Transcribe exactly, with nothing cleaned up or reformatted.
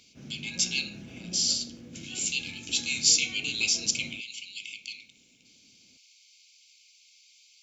But incident is freedom of speech. See many lessons can be learned from what happened.